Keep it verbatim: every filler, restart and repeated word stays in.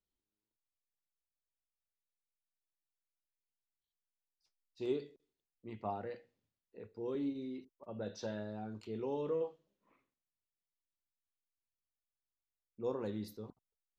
Sì, mi pare. E poi, vabbè, c'è anche l'oro. L'oro l'hai visto?